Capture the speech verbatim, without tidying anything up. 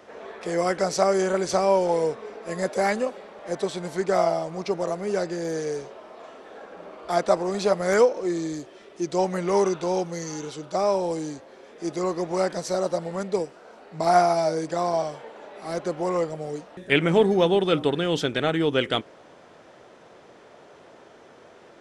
que yo he alcanzado y he realizado en este año. Esto significa mucho para mí, ya que a esta provincia me debo y, y todos mis logros y todos mis resultados y, y todo lo que pude alcanzar hasta el momento va dedicado a, a este pueblo de Camoví. El mejor jugador del torneo centenario del campeonato.